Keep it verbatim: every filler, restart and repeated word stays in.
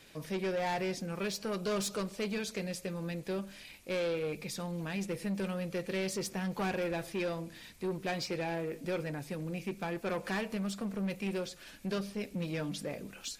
Concello de Ares no resto dos concellos que neste momento eh, que son máis de ciento noventa e tres están coa redacción de un plan xeral de ordenación municipal para o cal temos comprometidos doce millóns de euros.